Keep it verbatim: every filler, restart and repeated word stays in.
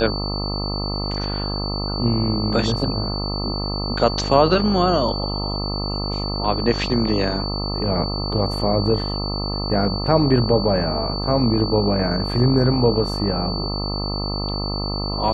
Hmm, Başka mesela Godfather mı var? Abi ne filmdi ya? ya Godfather ya tam bir baba ya. Tam bir baba yani. Filmlerin babası ya bu.